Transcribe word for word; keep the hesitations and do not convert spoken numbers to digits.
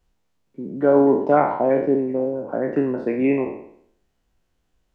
الجو بتاع حياة ال- حياة المساجين